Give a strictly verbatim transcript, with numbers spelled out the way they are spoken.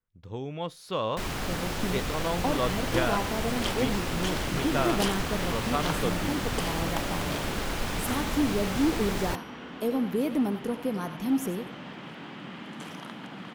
धौमस्य चेतनं लज्जा विष्णुस्मिता प्रशांतति। साथ ही यज्ञ ऊर्जा एवं वेद मंत्रों के माध्यम से